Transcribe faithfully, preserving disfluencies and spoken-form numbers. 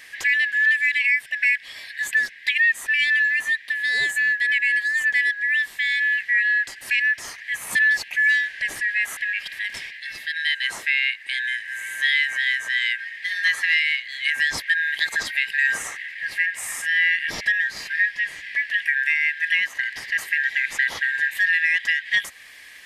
Tulle mannen worden aufgebaut. Es ist noch ganz meine Musik gewesen. Dann über diesen David Briefing und sind ist ziemlich cool, dass du was gemacht hast. Ich finde, das wäre eine sehr, sehr, sehr, das wäre, also ich bin richtig sprachlos. Ich finde es äh, stimmig und das Publikum war begeistert. Das finde ich auch sehr schön. Und viele Leute,